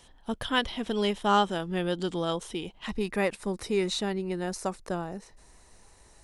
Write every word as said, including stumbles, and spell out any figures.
"Our kind Heavenly Father," murmured little Elsie, happy, grateful tears shining in her soft eyes.